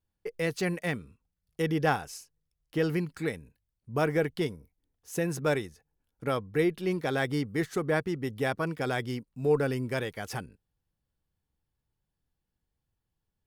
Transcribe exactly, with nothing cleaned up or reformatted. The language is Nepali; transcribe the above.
H and am, Adidas, Calvin Klein, burger king, Sainsbury's र ब्रेइटलिङका लागि विश्वव्यापी विज्ञापनका लागि मोडलिङ गरेका छन्।